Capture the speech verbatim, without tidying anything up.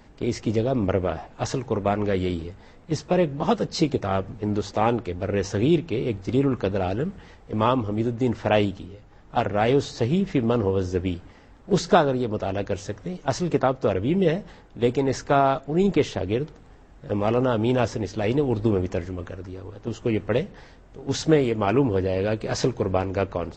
कि इसकी जगह मरवा है। असल कुर्बानगाह यही है। इस पर एक बहुत अच्छी किताब हिंदुस्तान के बर्रे सगीर के एक जलीलुल कदर आलम इमाम हमीदुद्दीन फराई की है, और रायुस सही फी मन हुव ज़बी। उसका अगर ये मुताला कर सकते हैं, असल किताब तो अरबी में है, लेकिन इसका उन्हीं के शागिर्द मौलाना अमीन हसन इस्लाही ने उर्दू में भी तर्जुमा कर दिया हुआ है, तो उसको ये पढ़े तो उसमें ये मालूम हो जाएगा कि असल कुर्बानगाह कौन